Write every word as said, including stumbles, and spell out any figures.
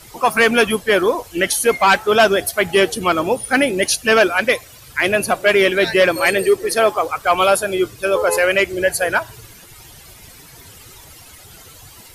ఒక ఫ్రేమ్ లో చూపారు. నెక్స్ట్ పార్ట్ టూ లో అది ఎక్స్పెక్ట్ చేయొచ్చు మనము. కానీ నెక్స్ట్ లెవెల్ అంటే ఆయన సపరేట్ ఎలివేట్ చేయడం, ఆయన చూపిస్తారు ఒక కమల్ హాసన్ చూపించేది ఒక సెవెన్ ఎయిట్ మినిట్స్ అయినా